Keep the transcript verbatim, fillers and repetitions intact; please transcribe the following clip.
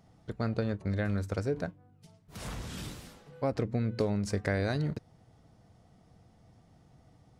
¿De cuánto daño tendría nuestra Z? cuatro punto once k de daño.